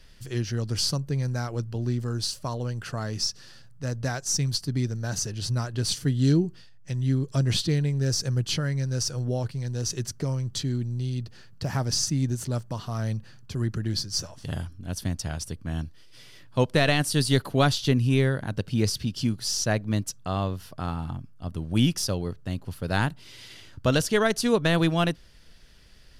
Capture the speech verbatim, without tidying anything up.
of Israel. There's something in that with believers following Christ that that seems to be the message. It's not just for you and you understanding this and maturing in this and walking in this. It's going to need to have a seed that's left behind to reproduce itself. Yeah, that's fantastic, man. Hope that answers your question here at the P S P Q segment of uh, of the week. So we're thankful for that. But let's get right to it, man. We wanted